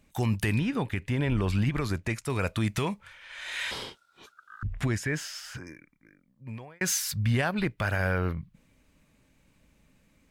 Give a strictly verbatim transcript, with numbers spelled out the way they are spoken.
contenido que tienen los libros de texto gratuito, pues es no es viable para